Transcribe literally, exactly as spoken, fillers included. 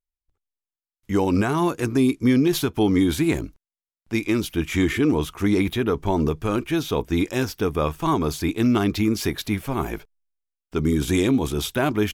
You're now in the Municipal Museum. The institution was created upon the purchase of the Estever Pharmacy in nineteen sixty-five. The museum was established